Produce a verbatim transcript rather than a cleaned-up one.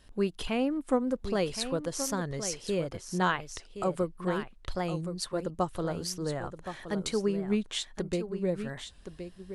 We came from the place where the sun is hid at night, over great plains where the buffaloes live, until we reached the big river.